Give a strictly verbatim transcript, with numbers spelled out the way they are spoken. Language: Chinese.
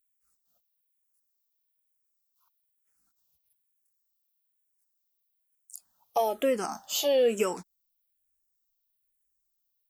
哦，对的，是有